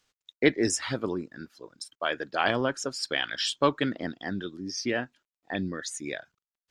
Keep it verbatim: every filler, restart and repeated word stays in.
It is heavily influenced by the dialects of Spanish spoken in Andalusia and Murcia.